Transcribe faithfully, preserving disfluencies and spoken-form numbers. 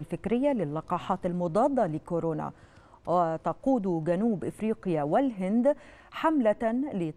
الفكرية للقاحات المضادة لكورونا. وتقود جنوب إفريقيا والهند حملة